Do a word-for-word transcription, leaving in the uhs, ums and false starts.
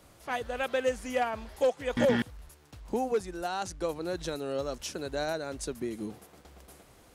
Fight that Belizeum, Kokwe Coke. Who was the last Governor General of Trinidad and Tobago?